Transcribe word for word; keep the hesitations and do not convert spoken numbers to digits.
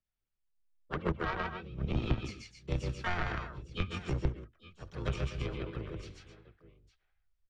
What you probably need is found in the delicious yogurt.